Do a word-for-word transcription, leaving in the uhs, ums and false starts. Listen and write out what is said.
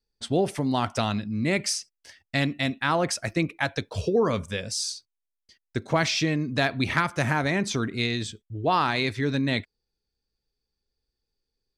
Wolf from Locked On Knicks. And, and Alex, I think at the core of this, the question that we have to have answered is why, if you're the Knicks,